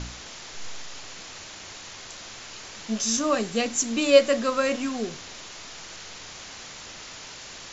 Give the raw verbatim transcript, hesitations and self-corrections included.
джой я тебе это говорю